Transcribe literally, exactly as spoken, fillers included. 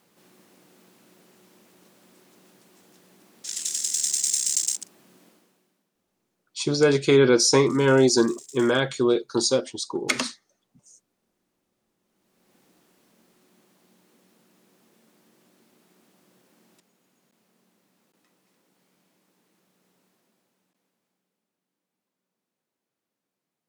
She was educated at Saint Mary's and Immaculate Conception schools.